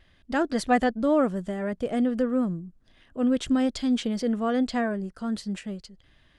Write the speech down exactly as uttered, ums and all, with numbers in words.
Doubtless by that door over there at the end of the room, on which my attention is involuntarily concentrated.